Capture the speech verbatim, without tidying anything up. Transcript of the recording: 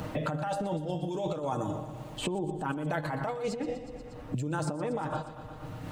ખટાશનો મોહ પૂરો કરવાનો. શું ટામેટા ખાટા હોય છે? જૂના સમયમાં